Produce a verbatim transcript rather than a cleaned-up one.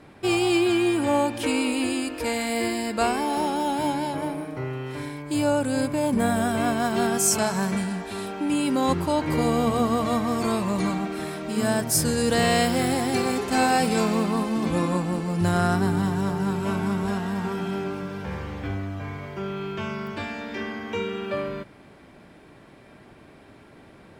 を聞けば夜べなさに身も心もやつれたような